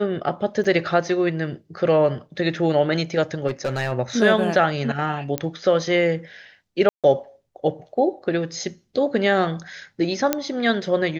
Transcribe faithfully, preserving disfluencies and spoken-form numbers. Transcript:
음, 아파트들이 가지고 있는 그런 되게 좋은 어메니티 같은 거 있잖아요. 막 네네. 수영장이나 뭐 독서실 이런 거 없, 없고 그리고 집도 그냥 이, 삼십 년 전에